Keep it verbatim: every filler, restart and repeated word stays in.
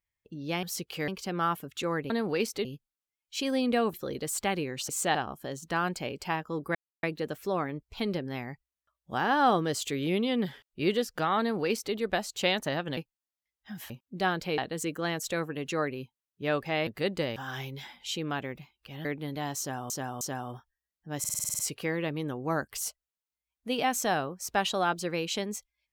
Yang yanked him off of Jordan and wasted. She leaned over to steady herself as Dante tackled Greg to the floor and pinned him there. Wow, Mister Union, you just gone and wasted your best chance, haven't you? Dante said as he glanced over to Jordy. You okay? Good day. Fine, she muttered. Get her and S O, so, so. By secured, I mean the works. The S O, Special Observations,